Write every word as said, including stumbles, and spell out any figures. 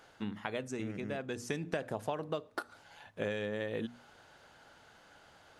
حاجات زي كده، بس انت كفردك آه